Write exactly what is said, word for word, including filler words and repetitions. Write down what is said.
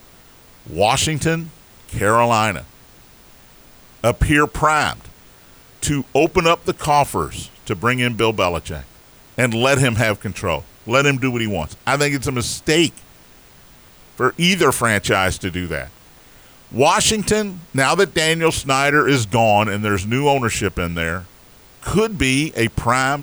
Washington, Carolina appear primed to open up the coffers to bring in Bill Belichick and let him have control. Let him do what he wants. I think it's a mistake for either franchise to do that. Washington, now that Daniel Snyder is gone and there's new ownership in there, could be a prime